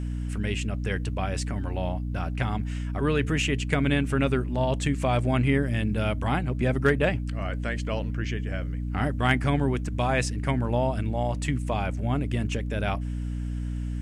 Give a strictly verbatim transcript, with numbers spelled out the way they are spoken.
information up there at tobias comer law dot com. I really appreciate you coming in for another Law two fifty-one here. And, uh, Brian, hope you have a great day. All right. Thanks, Dalton. Appreciate you having me. All right. Brian Comer with Tobias and Comer Law and Law two fifty-one. Again, check that out.